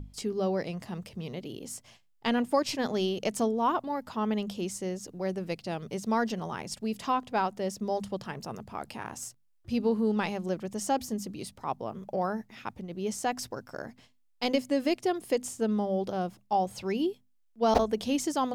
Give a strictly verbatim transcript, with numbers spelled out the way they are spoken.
to lower income communities. And unfortunately, it's a lot more common in cases where the victim is marginalized. We've talked about this multiple times on the podcast. People who might have lived with a substance abuse problem or happen to be a sex worker. And if the victim fits the mold of all three, well, the case is almost